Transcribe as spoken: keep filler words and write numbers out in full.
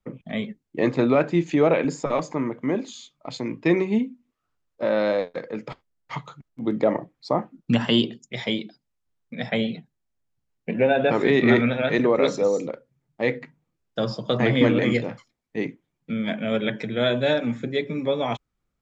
ايوه. يعني انت دلوقتي في ورق لسه اصلا ما كملش عشان تنهي آه التحقق بالجامعه، صح؟ دي حقيقة دي حقيقة دي حقيقة. الورق ده طب في ايه ايه ايه في الورق ده، بروسس ولا هيك توثيقات. ما هي هيكمل هي امتى؟ هيك. ما أنا اقول لك الورق ده المفروض يكمل برضه